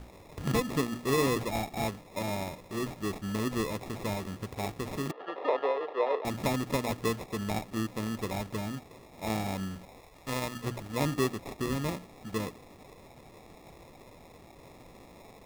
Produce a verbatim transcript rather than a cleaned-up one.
Something is, uh, uh, uh, is this major exercise in hypocrisy. I'm trying to tell my kids to not do things that I've done. Um, and it's one big experiment that